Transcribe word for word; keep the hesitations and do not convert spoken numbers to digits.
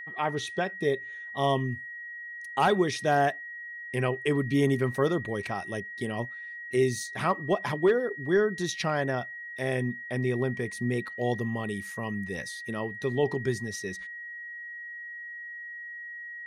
I respect it. Um, I wish that, you know, it would be an even further boycott. Like, you know, is how, what, how, where, where does China and, and the Olympics make all the money from this? You know, the local businesses.